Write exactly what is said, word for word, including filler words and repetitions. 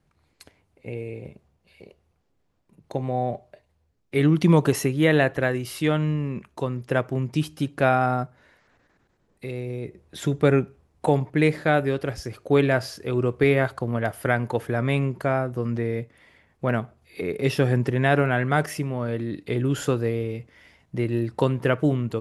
eh, eh, como el último que seguía la tradición contrapuntística eh, súper compleja de otras escuelas europeas como la franco-flamenca, donde, bueno, eh, ellos entrenaron al máximo el, el uso de, del contrapunto,